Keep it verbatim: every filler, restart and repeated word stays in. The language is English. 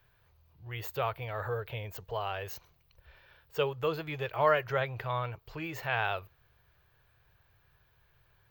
restocking our hurricane supplies. So those of you that are at Dragon Con, please have